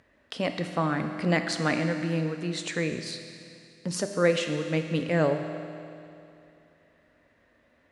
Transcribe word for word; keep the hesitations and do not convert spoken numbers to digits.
Can't define, connects my inner being with these trees, and separation would make me ill.